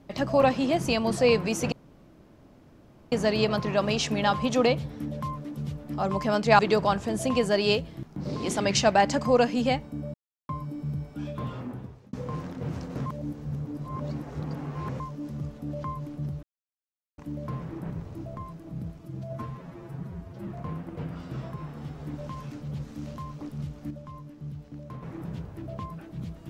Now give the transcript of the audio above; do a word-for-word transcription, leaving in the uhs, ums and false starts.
बैठक हो रही है। सीएमओ से वीसी के जरिए मंत्री रमेश मीणा भी जुड़े और मुख्यमंत्री वीडियो कॉन्फ्रेंसिंग के जरिए ये समीक्षा बैठक हो रही है।